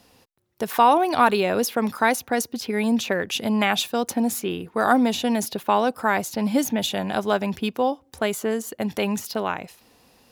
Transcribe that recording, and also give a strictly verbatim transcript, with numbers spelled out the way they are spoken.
The following audio is from Christ Presbyterian Church in Nashville, Tennessee, where our mission is to follow Christ in His mission of loving people, places, and things to life.